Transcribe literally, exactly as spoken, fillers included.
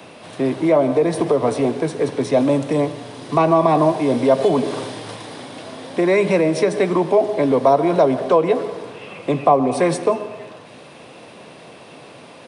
eh, y a vender estupefacientes, especialmente mano a mano y en vía pública. Tiene injerencia este grupo en los barrios La Victoria, en Pablo sexto,